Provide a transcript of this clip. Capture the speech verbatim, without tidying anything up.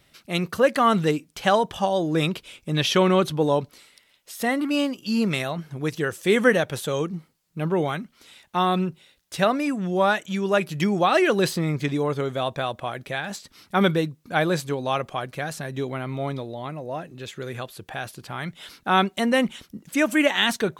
and click on the Tell Paul link in the show notes below. Send me an email with your favorite episode, number one. Um, tell me what you like to do while you're listening to the Ortho Eval Pal podcast. I'm a big, I listen to a lot of podcasts, and I do it when I'm mowing the lawn a lot. It just really helps to pass the time. Um, and then feel free to ask a